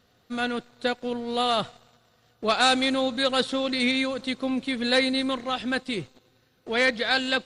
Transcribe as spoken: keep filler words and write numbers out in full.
آمنوا اتقوا الله وآمنوا برسوله يؤتكم كفلين من رحمته ويجعل لكم